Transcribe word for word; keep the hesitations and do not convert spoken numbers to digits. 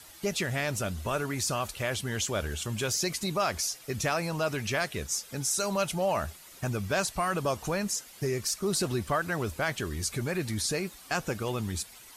Get your hands on buttery soft cashmere sweaters from just sixty bucks, Italian leather jackets, and so much more. And the best part about Quince, they exclusively partner with factories committed to safe, ethical, and responsible